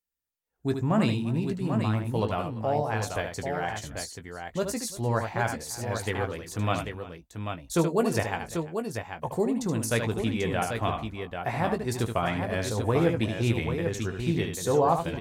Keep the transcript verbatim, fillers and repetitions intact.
With money, you need to be mindful about all aspects of your actions. Let's explore habits as they relate to money. So what is a habit? So what is a habit? According to encyclopedia dot com, a habit is defined as a way of behaving that is repeated so often